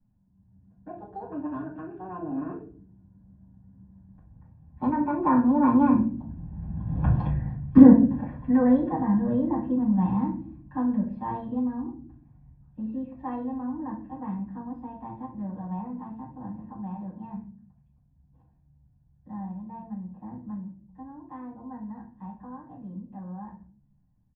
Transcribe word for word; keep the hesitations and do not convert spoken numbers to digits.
Cái tiếp mình sẽ vẽ một cánh kéo lên nữa. Vẽ năm cánh tròn nha các bạn nha. Lưu ý, các bạn lưu ý là khi mình vẽ không được xoay cái móng. Vì khi xoay cái móng là các bạn không có xoay tay sách được, là vẽ lên tay sách các bạn sẽ không vẽ được nha. Rồi bên đây mình sẽ mình cái ngón tay của mình á phải có cái điểm tựa.